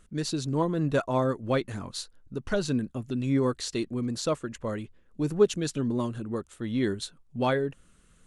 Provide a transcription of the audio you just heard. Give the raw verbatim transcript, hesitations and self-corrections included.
Missus Norman de R. Whitehouse, the president of the New York State Women's Suffrage Party, with which Mister Malone had worked for years, wired,